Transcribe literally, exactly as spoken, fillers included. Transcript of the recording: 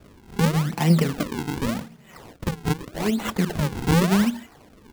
eingesetzt.